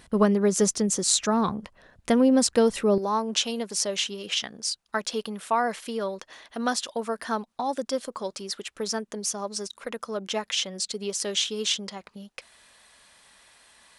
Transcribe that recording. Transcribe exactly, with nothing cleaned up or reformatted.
But when the resistance is strong, then we must go through a long chain of associations, are taken far afield, and must overcome all the difficulties which present themselves as critical objections to the association technique.